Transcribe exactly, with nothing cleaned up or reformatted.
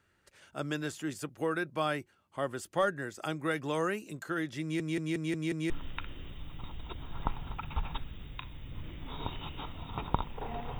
A ministry supported by Harvest Partners. I'm Greg Laurie, encouraging you, you, you, you, you, you.